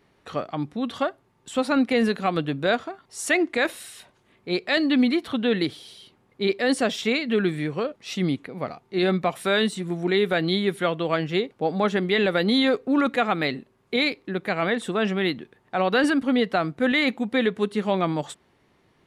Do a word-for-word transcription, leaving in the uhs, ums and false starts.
en poudre, soixante-quinze grammes de beurre, cinq œufs et un demi-litre de lait. Et un sachet de levure chimique, voilà. Et un parfum, si vous voulez, vanille, fleur d'oranger. Bon, moi j'aime bien la vanille ou le caramel. Et le caramel, souvent je mets les deux. Alors dans un premier temps, pelez et coupez le potiron en morceaux.